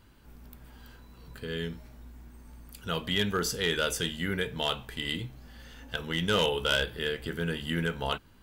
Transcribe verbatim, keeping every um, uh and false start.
Okay, now B inverse A, that's a unit mod P, and we know that uh, given a unit mod